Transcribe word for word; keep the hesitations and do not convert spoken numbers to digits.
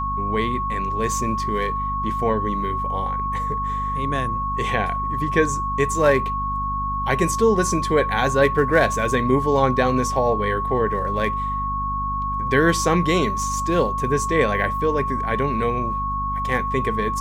wait and listen to it before we move on. Amen. Yeah, because it's like, I can still listen to it as I progress, as I move along down this hallway or corridor. Like, there are some games still to this day, like, I feel like I don't know, I can't think of it